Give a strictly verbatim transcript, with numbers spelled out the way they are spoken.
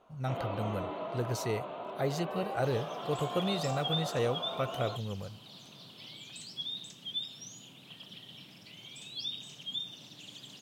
नांथाबदोंमोन, लोगोसे आइजोफोर आरो गथ'फोरनि जेंनाफोरनि सायाव बाथ्रा बुङोमोन।